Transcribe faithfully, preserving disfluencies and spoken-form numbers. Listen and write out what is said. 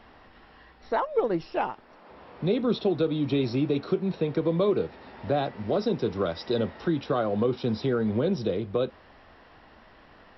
So I'm really shocked. Neighbors told W J Z they couldn't think of a motive. That wasn't addressed in a pretrial motions hearing Wednesday, but